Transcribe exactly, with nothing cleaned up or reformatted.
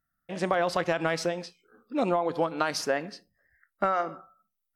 Anybody else like to have nice things? There's nothing wrong with wanting nice things. Um,